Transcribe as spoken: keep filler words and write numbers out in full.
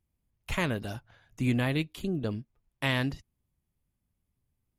Canada, the United Kingdom, and